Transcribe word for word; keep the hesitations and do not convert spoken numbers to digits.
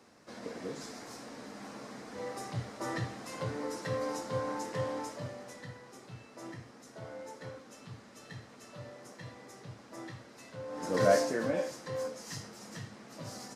Go back here a minute.